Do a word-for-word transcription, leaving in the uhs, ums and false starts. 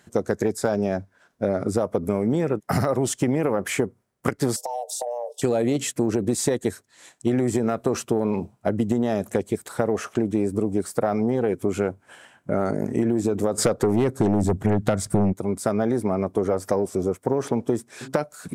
как отрицание э, западного мира. Русский мир вообще противостоит человечеству уже без всяких иллюзий на то, что он объединяет каких-то хороших людей из других стран мира. Это уже э, иллюзия двадцатого века, иллюзия пролетарского интернационализма, она тоже осталась уже в прошлом. То есть так